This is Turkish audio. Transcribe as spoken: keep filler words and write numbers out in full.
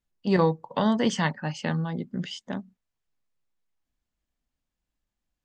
Yok. Ona da iş arkadaşlarımla gitmiştim.